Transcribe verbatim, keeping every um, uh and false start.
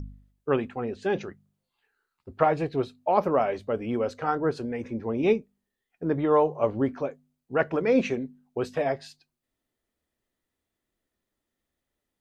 early twentieth century. The project was authorized by the U S Congress in nineteen twenty-eight, and the Bureau of Recla- Reclamation was tasked